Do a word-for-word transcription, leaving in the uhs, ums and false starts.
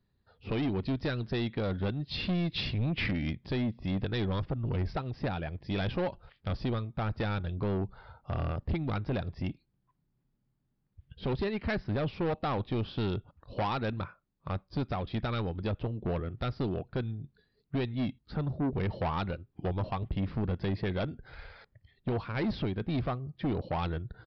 所以我就将这个人妻情曲这一集的内容分为上下两集来说，然后希望大家能够呃听完这两集。首先一开始要说到就是华人嘛，啊，这早期当然我们叫中国人，但是我更愿意称呼为华人，我们黄皮肤的这些人。有海水的地方就有华人，